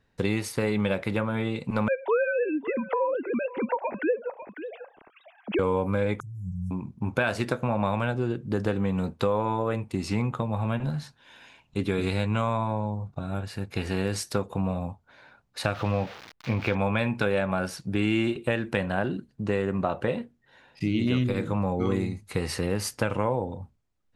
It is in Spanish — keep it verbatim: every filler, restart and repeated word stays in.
Triste, y mira que yo me vi, no me, yo me vi un pedacito como más o menos desde, desde el minuto veinticinco más o menos, y yo dije, no, parce, ¿qué es esto? Como, o sea, como, ¿en qué momento? Y además vi el penal de Mbappé, y yo quedé Sí, como, uy, ¿qué es este robo?